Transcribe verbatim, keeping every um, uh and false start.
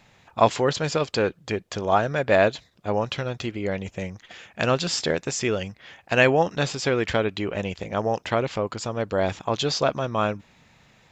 I'll force myself to, to, to lie in my bed. I won't turn on T V or anything, and I'll just stare at the ceiling. And I won't necessarily try to do anything. I won't try to focus on my breath. I'll just let my mind